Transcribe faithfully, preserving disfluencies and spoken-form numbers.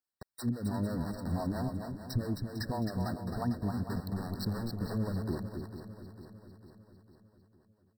strong and blank blank blank